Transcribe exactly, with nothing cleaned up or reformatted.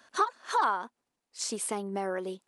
Ha ha! She sang merrily.